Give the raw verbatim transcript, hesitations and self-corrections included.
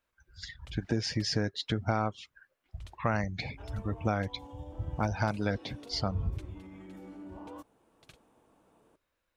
To this he said to have grinned and replied, "I'll handle it, son."